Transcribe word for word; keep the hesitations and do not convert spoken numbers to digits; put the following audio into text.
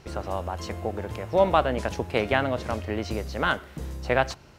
있어서 마치 꼭 이렇게 후원받으니까 좋게 얘기하는 것처럼 들리시겠지만 제가